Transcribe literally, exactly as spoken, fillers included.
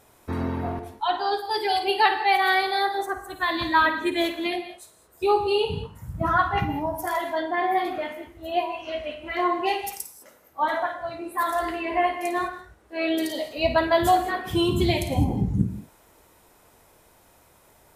और दोस्तों जो भी घर पे आए ना तो सबसे पहले लाठी देख ले, क्योंकि यहाँ पे बहुत सारे बंदर हैं, जैसे कि ये है, ये देख रहे होंगे। और अपन कोई भी सामान ले रहे थे ना तो ये बंदर लोग ना खींच लेते हैं।